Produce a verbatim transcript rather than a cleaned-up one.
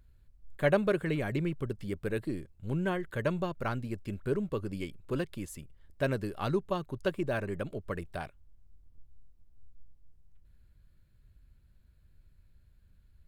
கடம்பர்களை அடிமைப்படுத்திய பிறகு, முன்னாள் கடம்பா பிராந்தியத்தின் பெரும்பகுதியை புலகேசி தனது அலுபா குத்தகைதாரரிடம் ஒப்படைத்தார்.